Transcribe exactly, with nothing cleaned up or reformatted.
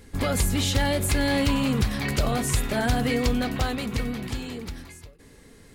посвящается им, кто оставил на память другим.